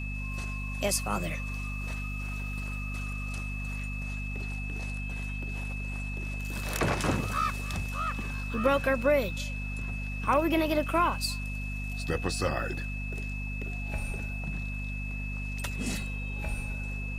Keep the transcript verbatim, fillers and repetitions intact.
Yes, Father. He broke our bridge. How are we gonna get across? Step aside.